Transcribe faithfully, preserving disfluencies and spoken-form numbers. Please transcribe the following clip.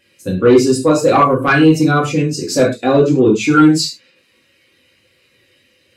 Then Braces Plus, they offer financing options, accept eligible insurance,